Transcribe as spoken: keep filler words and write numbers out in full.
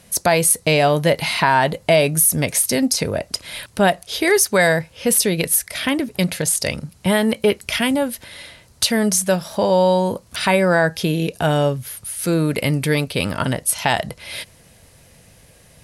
spice ale that had eggs mixed into it. But here's where history gets kind of interesting, and it kind of turns the whole hierarchy of food and drinking on its head.